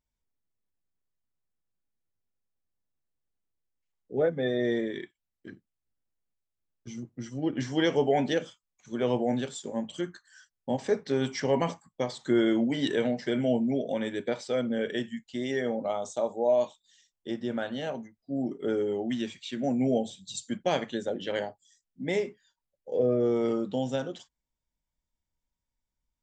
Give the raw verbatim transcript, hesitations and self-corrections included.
Ouais, mais je, je vou- je voulais rebondir, je voulais rebondir sur un truc. En fait, euh, tu remarques parce que oui, éventuellement, nous, on est des personnes euh, éduquées, on a un savoir et des manières. Du coup, euh, oui, effectivement, nous, on ne se dispute pas avec les Algériens. Mais euh, dans un autre